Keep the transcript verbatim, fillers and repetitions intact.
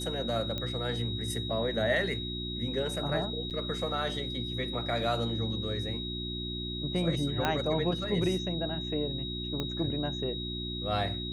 né, da, da personagem principal e da Ellie, vingança atrás de outra personagem que, que fez uma cagada no jogo dois, hein? Entendi. Isso, ah, então eu vou descobrir isso ainda na série, né? Acho que eu vou descobrir na série. Vai.